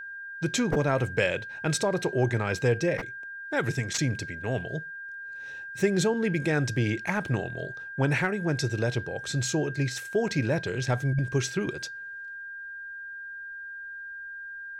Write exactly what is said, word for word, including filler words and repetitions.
The two got out of bed and started to organize their day. Everything seemed to be normal. Things only began to be abnormal when Harry went to the letterbox and saw at least forty letters having been pushed through it.